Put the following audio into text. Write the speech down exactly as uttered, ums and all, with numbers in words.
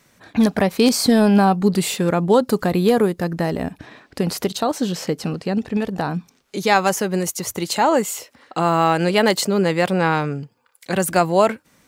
на профессию, на будущую работу, карьеру и так далее. Кто-нибудь встречался же с этим? Вот я, например, да. Я в особенности встречалась, но я начну, наверное, разговор